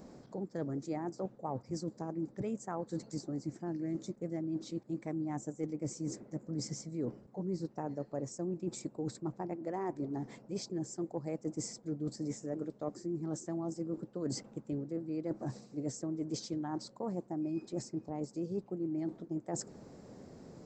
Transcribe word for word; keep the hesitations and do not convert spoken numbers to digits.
contrabandeados, ao qual resultaram em três autos de prisões em flagrante devidamente encaminhadas às delegacias da Polícia Civil. Como resultado da operação, identificou-se uma falha grave na destinação correta desses produtos, desses agrotóxicos, em relação aos agricultores, que têm o dever, a obrigação de destiná-los corretamente às centrais de recolhimento dentais.